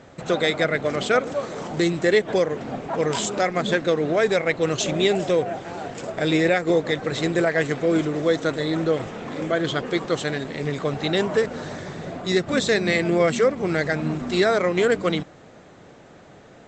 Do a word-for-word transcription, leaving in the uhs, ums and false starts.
Esto que hay que reconocer, de interés por, por estar más cerca de Uruguay, de reconocimiento al liderazgo que el presidente Lacalle Pou y el Uruguay está teniendo en varios aspectos en el, en el continente. Y después en, en Nueva York una cantidad de reuniones con